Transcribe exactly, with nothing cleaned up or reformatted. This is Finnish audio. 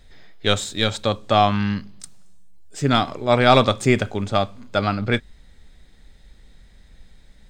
Jos, jos tota, sinä, Lari, aloitat siitä, kun sä oot tämän Brit-